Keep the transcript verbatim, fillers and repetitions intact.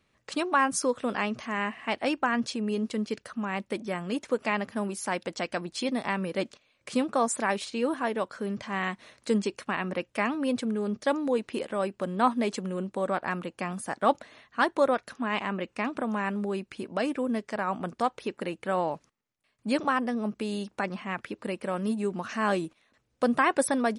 ខ្ញុំបានសួរខ្លួនឯងថាហេតុអីបានជាមានជនជាតិខ្មែរតិចយ៉ាងនេះធ្វើការនៅក្នុងវិស័យបច្ចេកវិទ្យានៅអាមេរិកខ្ញុំក៏ស្រាវជ្រាវហើយរកឃើញថាជនជាតិខ្មែរអាមេរិកកាំងមានចំនួនត្រឹមមួយភាគរយប៉ុណ្ណោះនៃចំនួនពលរដ្ឋអាមេរិកកាំងសរុបហើយពលរដ្ឋខ្មែរអាមេរិកកាំងប្រមាណមួយភាគបីរស់នៅក្រោមបន្ទាត់ភាពក្រីក្រយើងបានដឹងអំពីបញ្ហាភាពក្រីក្រនេះយូរមកហើយប៉ុន្តែប្រសិនបើ